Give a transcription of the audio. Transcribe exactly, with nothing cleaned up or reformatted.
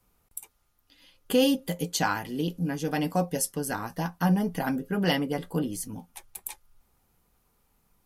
Kate e Charlie, una giovane coppia sposata, hanno entrambi problemi di alcolismo.